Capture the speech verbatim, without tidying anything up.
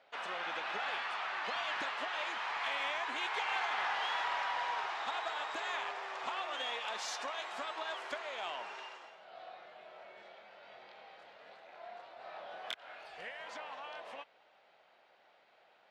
Throw to the plate. Play at the plate, and he got him. How about that? Holliday, a strike from left field. Here's a